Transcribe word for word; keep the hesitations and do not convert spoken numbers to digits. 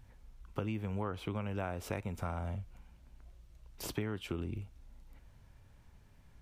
But even worse, we're going to die a second time, spiritually.